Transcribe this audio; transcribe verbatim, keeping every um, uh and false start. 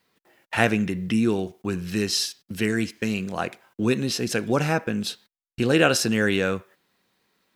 having to deal with this very thing, like witness. It's like, what happens? He laid out a scenario.